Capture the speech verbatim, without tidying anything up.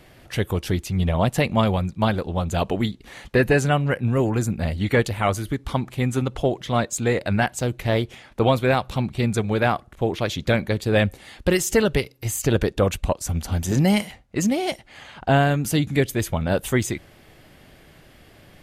trick-or-treating, you know, I take my ones, my little ones out, but we there, there's an unwritten rule, isn't there? You go to houses with pumpkins and the porch lights lit, and that's okay. The ones without pumpkins and without porch lights, you don't go to them. But it's still a bit, it's still a bit dodge pot sometimes, isn't it? Isn't it? Um, so you can go to this one at three six.